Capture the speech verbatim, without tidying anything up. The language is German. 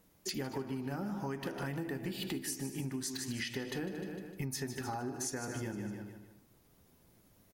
Jagodina heute eine der wichtigsten Industriestädte in Zentralserbien.